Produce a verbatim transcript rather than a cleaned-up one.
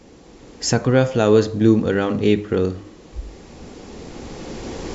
Sakura flowers bloom around April.